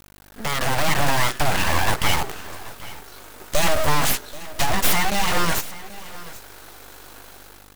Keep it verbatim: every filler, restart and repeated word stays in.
del gobierno de turno europeo. Tiempos de los gobiernos